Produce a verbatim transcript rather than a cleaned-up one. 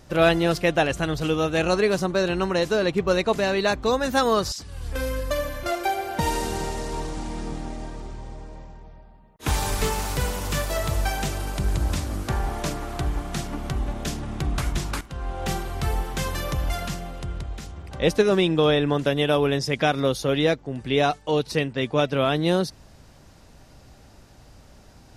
Cuatro años, ¿qué tal están? Un saludo de Rodrigo San Pedro en nombre de todo el equipo de COPE Ávila. ¡Comenzamos! Este domingo el montañero abulense Carlos Soria cumplía ochenta y cuatro años.